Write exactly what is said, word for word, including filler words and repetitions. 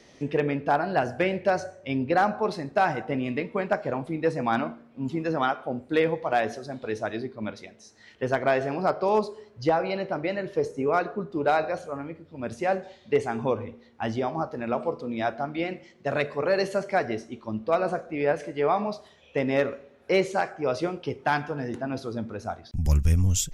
incrementaran las ventas en gran porcentaje, teniendo en cuenta que era un fin de semana, un fin de semana complejo para estos empresarios y comerciantes. Les agradecemos a todos. Ya viene también el Festival Cultural, Gastronómico y Comercial de San Jorge. Allí vamos a tener la oportunidad también de recorrer estas calles y con todas las actividades que llevamos, tener esa activación que tanto necesitan nuestros empresarios. Volvemos